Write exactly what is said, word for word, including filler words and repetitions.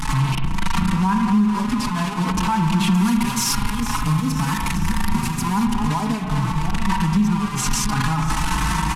The man who wanted to know what time he should wake us. On his back was its mouth wide open, and his lips stuck up.